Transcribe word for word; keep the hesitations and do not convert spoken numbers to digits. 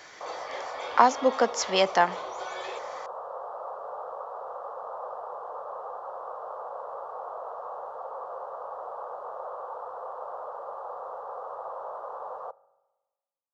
азбука цвета